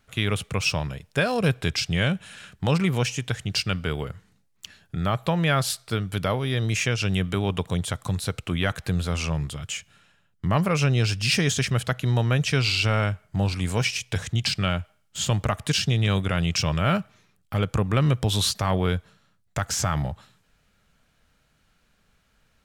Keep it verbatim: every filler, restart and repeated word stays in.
takiej rozproszonej. Teoretycznie możliwości techniczne były. Natomiast wydaje mi się, że nie było do końca konceptu, jak tym zarządzać. Mam wrażenie, że dzisiaj jesteśmy w takim momencie, że możliwości techniczne są praktycznie nieograniczone, ale problemy pozostały tak samo.